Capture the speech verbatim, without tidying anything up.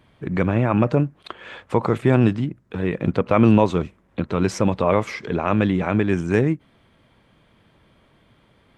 الجماعية عامة فكر فيها ان دي هي انت بتعمل نظري، انت لسه ما تعرفش العملي عامل ازاي.